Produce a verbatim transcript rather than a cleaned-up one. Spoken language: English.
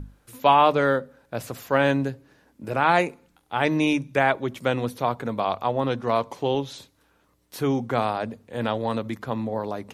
father, as a friend, that I I need that which Ben was talking about. I want to draw close to God, and I want to become more like